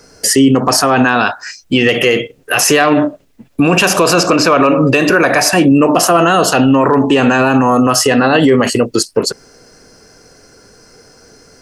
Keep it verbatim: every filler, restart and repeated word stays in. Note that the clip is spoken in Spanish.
sí, no pasaba nada. Y de que hacía un, muchas cosas con ese balón dentro de la casa y no pasaba nada, o sea, no rompía nada, no, no hacía nada. Yo imagino, pues, por